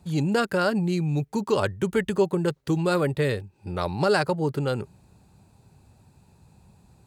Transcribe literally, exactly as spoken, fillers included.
ఇందాక నీ ముక్కుకు అడ్డుపెట్టుకోకుండా తుమ్మావంటే నమ్మలేకపోతున్నాను.